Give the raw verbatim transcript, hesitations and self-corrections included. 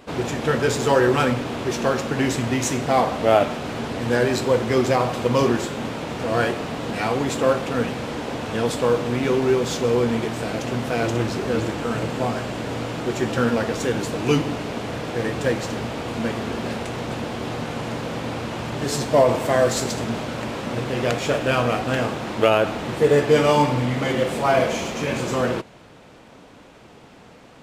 But you turn, this is already running, it starts producing D C power. Right. And that is what goes out to the motors. All right, now we start turning. They'll start real, real slow, and they get faster and faster mm-hmm. as the current applied. Which in turn, like I said, is the loop that it takes to make it do that. This is part of the fire system that they got shut down right now. Right. If it had been on and you made it flash, chances are it